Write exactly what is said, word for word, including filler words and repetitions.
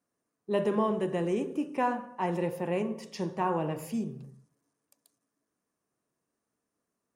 La damonda dall'etica ha il referent tschentau alla fin.